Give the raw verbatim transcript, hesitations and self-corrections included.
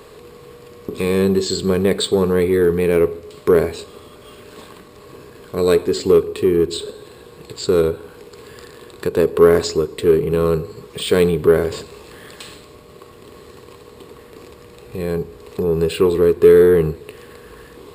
And this is my next one right here, made out of brass. I like this look too. It's it's uh, got that brass look to it, you know, and shiny brass. And little initials right there, and